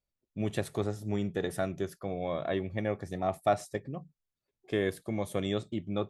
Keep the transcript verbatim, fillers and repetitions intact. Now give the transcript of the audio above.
muchas cosas muy interesantes, como hay un género que se llama fast techno, que es como sonidos hipnóticos